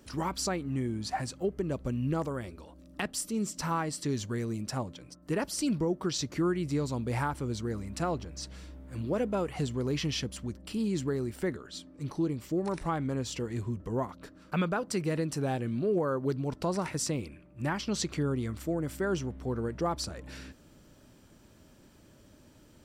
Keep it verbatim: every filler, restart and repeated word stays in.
DropSite News has opened up another angle: Epstein's ties to Israeli intelligence. Did Epstein broker security deals on behalf of Israeli intelligence? And what about his relationships with key Israeli figures, including former Prime Minister Ehud Barak? I'm about to get into that and more with Murtaza Hussain, national security and foreign affairs reporter at DropSite.